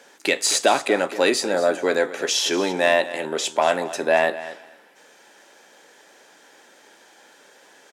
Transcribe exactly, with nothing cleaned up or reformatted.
get stuck in a place in their lives where they're pursuing that and responding to that